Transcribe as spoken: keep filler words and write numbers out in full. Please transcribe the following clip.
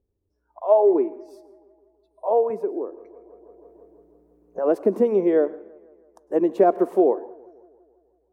Always. Always at work. Now let's continue here. Then in chapter four.